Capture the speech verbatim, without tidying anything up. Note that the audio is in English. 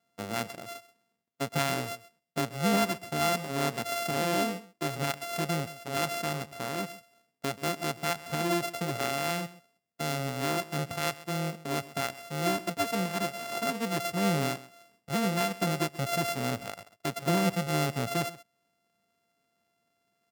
It's going to be consistent.